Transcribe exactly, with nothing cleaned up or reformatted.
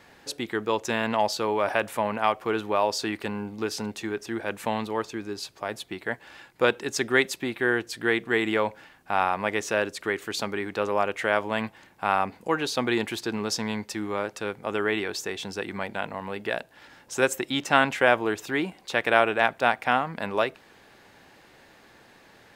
Speaker built in, also a headphone output as well, so you can listen to it through headphones or through the supplied speaker. But it's a great speaker, it's a great radio. Um, like I said, it's great for somebody who does a lot of traveling, um, or just somebody interested in listening to, uh, to other radio stations that you might not normally get. So that's the Eton Traveler three. Check it out at app dot com and like.